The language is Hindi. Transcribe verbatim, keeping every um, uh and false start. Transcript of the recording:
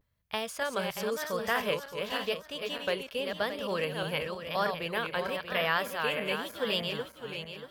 ऐसा महसूस होता है कि व्यक्ति की पलकें बंद हो रही हैं और बिना अधिक प्रयास के नहीं खुलेंगी।